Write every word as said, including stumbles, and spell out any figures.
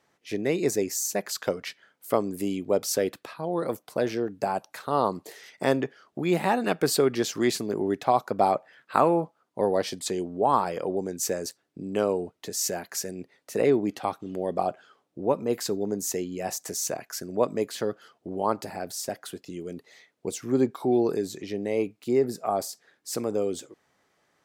Janae is a sex coach from the website power of pleasure dot com. And we had an episode just recently where we talk about how, or I should say why, a woman says no to sex. And today we'll be talking more about what makes a woman say yes to sex and what makes her want to have sex with you. And what's really cool is Janae gives us some of those